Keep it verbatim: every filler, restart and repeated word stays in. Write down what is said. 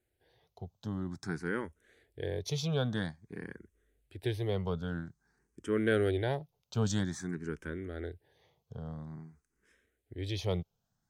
곡들부터 해서요. 예, 칠십 년대 예, 비틀스 멤버들 존 레논이나 조지 해리슨을 비롯한 많은 어, 뮤지션